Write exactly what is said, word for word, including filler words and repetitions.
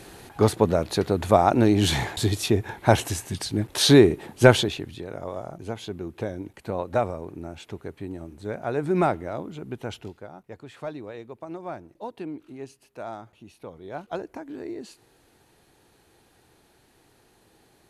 Gospodarcze to dwa, no i ży życie artystyczne. Trzy, zawsze się wdzierała, zawsze był ten, kto dawał na sztukę pieniądze, ale wymagał, żeby ta sztuka jakoś chwaliła jego panowanie. O tym jest ta historia, ale także jest